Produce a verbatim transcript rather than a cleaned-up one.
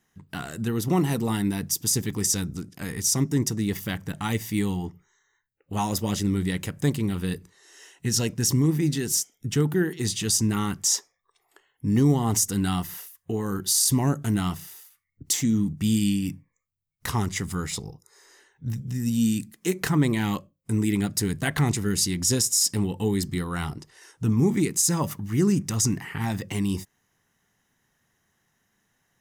uh, there was one headline that specifically said that, uh, it's something to the effect that I feel while I was watching the movie, I kept thinking of it. It's like this movie just, Joker is just not nuanced enough or smart enough to be controversial. The it coming out and leading up to it, that controversy exists and will always be around. The movie itself really doesn't have any